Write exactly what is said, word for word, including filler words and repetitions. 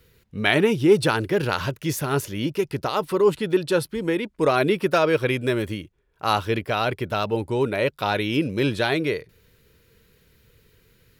میں نے یہ جان کر راحت کی سانس لی کہ کتاب فروش کی دلچسپی میری پرانی کتابیں خریدنے میں تھی۔ آخر کار کتابوں کو نئے قارئین مل جائیں گے۔